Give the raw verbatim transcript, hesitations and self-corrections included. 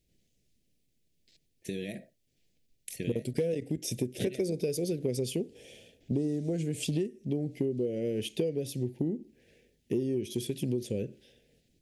C'est vrai. C'est vrai. Bah, en tout cas, écoute, c'était très très intéressant cette conversation. Mais moi, je vais filer. Donc, euh, bah, je te remercie beaucoup. Et je te souhaite une bonne soirée.